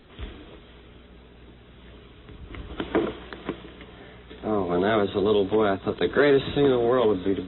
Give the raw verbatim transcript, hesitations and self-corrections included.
Oh, when I was a little boy, I thought the greatest thing in the world would be to